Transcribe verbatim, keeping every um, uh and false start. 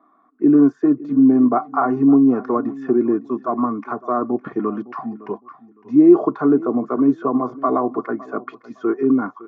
e leng se timmeng baahi monyetla wa ditshebeletso tsa mantlha tsa bophelo le thuto. D A e kgothaletsa motsamaisi wa masepala ho potlakisa phetiso ena